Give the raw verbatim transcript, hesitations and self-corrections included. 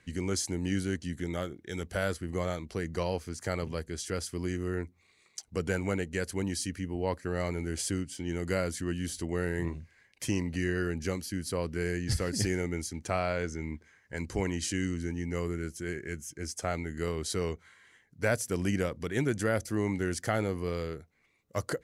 You can listen to music. You can, in the past, we've gone out and played golf. It's kind of like a stress reliever. But then when it gets, when you see people walking around in their suits and, you know, guys who are used to wearing mm. team gear and jumpsuits all day, you start seeing them in some ties and, and pointy shoes, and you know that it's, it's, it's time to go. So that's the lead up. But in the draft room, there's kind of a, a